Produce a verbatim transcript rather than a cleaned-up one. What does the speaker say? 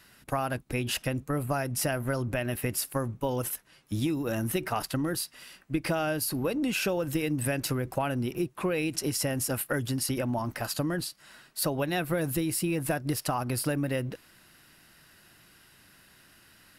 product page can provide several benefits for both you and the customers, because when you show the inventory quantity, it creates a sense of urgency among customers. So whenever they see that the stock is limited,